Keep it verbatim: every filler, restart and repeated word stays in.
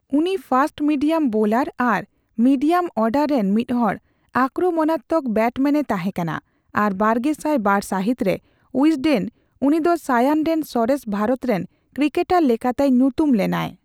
ᱩᱱᱤ ᱯᱷᱟᱥᱴᱼᱢᱤᱰᱤᱭᱟᱢ ᱵᱳᱞᱟᱨ ᱟᱨ ᱢᱤᱰᱤᱭᱟᱢᱼᱚᱨᱰᱟᱨ ᱨᱮᱱ ᱢᱤᱫᱦᱚᱲ ᱟᱠᱨᱢᱚᱱᱟᱛᱢᱚᱠ ᱵᱮᱴᱥᱢᱮᱱᱮ ᱛᱟᱦᱮᱸᱠᱟᱱᱟ ᱟᱨ ᱵᱟᱨᱜᱮᱥᱟᱭ ᱵᱟᱨ ᱥᱟᱹᱦᱤᱛ ᱨᱮ ᱩᱭᱤᱡᱰᱮᱱ ᱩᱱᱤᱫᱚ ᱥᱟᱭᱟᱱ ᱨᱮᱱ ᱥᱚᱨᱮᱥ ᱵᱷᱟᱨᱚᱛ ᱨᱮᱱ ᱠᱨᱤᱠᱮᱴᱟᱨ ᱞᱮᱠᱟᱛᱮᱭ ᱧᱩᱛᱩᱢ ᱞᱮᱱᱟᱭ ᱾